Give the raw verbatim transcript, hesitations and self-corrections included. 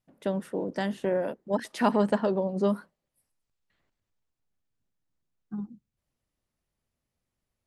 证书，但是我找不到工作。嗯。